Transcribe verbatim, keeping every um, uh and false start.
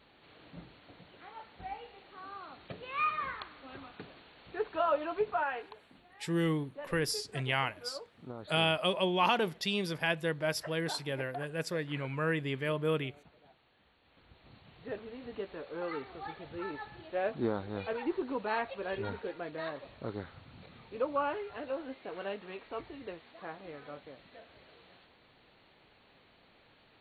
Just go, it'll be fine. Drew, Chris, and Giannis. Uh, a, a lot of teams have had their best players together. That, that's why, you know, Murray, the availability. Jen, you need to get there early so we can leave. Yeah? Yeah, yeah. I mean, you could go back, but I need yeah. to get my bag. Okay. You know why? I noticed that when I drink something, there's cat hair out there.